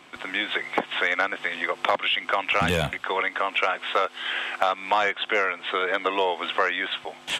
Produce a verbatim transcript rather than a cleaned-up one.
with the music, saying anything. You got publishing contracts, yeah. recording contracts. So um, my experience uh, in the law was very useful.